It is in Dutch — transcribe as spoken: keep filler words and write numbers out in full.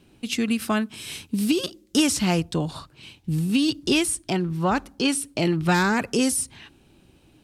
met jullie van wie is hij toch? Wie is en wat is en waar is